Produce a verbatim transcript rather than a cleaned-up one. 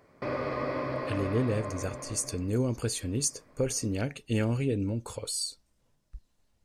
Elle est l'élève des artistes néo-impressionnistes Paul Signac et Henri-Edmond Cross.